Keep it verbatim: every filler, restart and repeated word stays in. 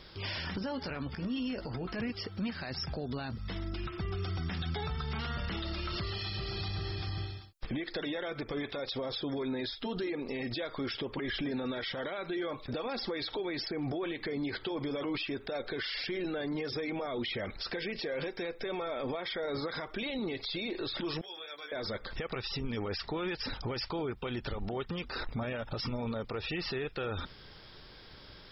З аўтарам кнігі гутарыць Міхась Скобла. Виктор, я рады павітаць вас у вольнай студыі. Дзякую, што прыйшлі на наша радыё. Да вас вайсковай сімволікай ніхто ў Беларусі так шчыльна не займаўся. Скажыце, гэтая тэма ваша захапленне ці службовы абавязак? Я профессийный войсковец, войсковый политработник. Моя основная профессия – это